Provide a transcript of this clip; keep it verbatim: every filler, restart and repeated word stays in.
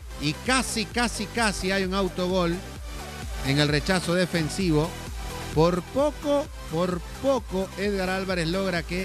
Y casi, casi, casi hay un autogol en el rechazo defensivo. Por poco, por poco, Edgar Álvarez logra que